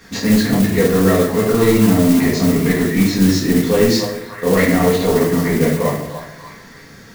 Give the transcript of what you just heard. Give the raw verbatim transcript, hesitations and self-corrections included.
Things come together rather quickly, um, get some of the bigger pieces in place, but right now we're still working on getting that car.